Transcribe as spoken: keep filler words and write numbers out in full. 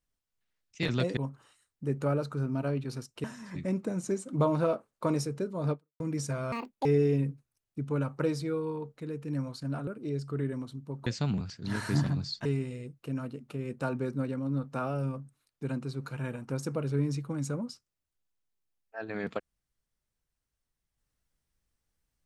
Sí, es lo que... de todas las cosas maravillosas que... Sí. Entonces, vamos a, con este test vamos a profundizar eh, tipo el aprecio que le tenemos en valor y descubriremos un poco... ¿Qué somos? Es lo que somos. eh, que, no haya, que tal vez no hayamos notado durante su carrera. Entonces, ¿te parece bien si comenzamos? Dale, me parece.